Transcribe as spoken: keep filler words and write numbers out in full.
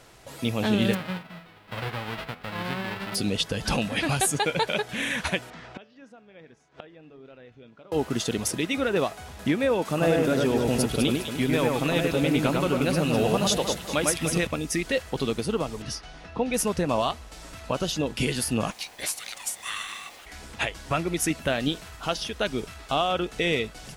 日本酒入れ、うんうんうん、お詰めしたいと思いますはい、はちじゅうさんメガヘルツ アイアンド うらら エフエム からお送りしておりますレディグラでは、夢を叶えるラジオをコンセプトに夢を叶えるために頑張る皆さんのお話と毎月のテーマについてお届けする番組です。今月のテーマは私の芸術の秋です。はい、番組ツイッターにハッシュタグ アールエー